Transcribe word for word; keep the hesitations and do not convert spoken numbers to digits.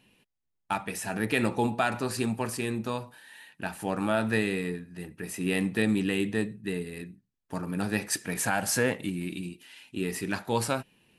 A pesar de que no comparto cien por ciento la forma de, del presidente Milei de, de, por lo menos de expresarse y, y- y decir las cosas,